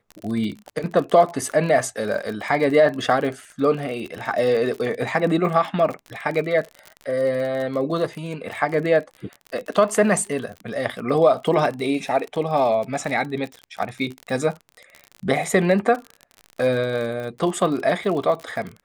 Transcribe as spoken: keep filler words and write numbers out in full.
وانت بتقعد تسالني اسئله، الحاجه ديت مش عارف لونها ايه، الح... الحاجه دي لونها احمر، الحاجه ديت آه، موجوده فين، الحاجه ديت آه، تقعد تسالني اسئله من الاخر، اللي هو طولها قد ايه، مش عارف طولها مثلا يعدي متر، مش عارف ايه كذا، بحيث ان انت آه، توصل للاخر وتقعد تخمن.